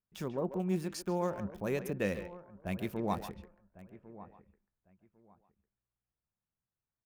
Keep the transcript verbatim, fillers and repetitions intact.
at your local music store and play it today. Thank you for watching. Thank you for watching. Thank you for watching.